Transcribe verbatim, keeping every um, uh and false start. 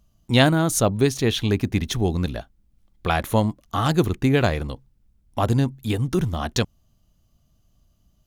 ഞാൻ ആ സബ്വേ സ്റ്റേഷനിലേക്ക് തിരിച്ചു പോകുന്നില്ല. പ്ലാറ്റ്ഫോം ആകെ വൃത്തികേടായിരുന്നു, അതിന് എന്തൊരു നാറ്റം.